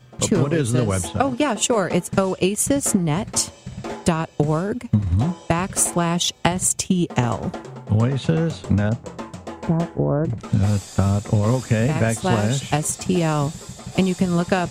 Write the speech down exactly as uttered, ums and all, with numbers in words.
Two what Oasis. Is the website? Oh, yeah, sure. It's oasisnet dot org mm-hmm. backslash S T L. oasisnet dot org. Uh, dot org. Okay, backslash, backslash S T L. And you can look up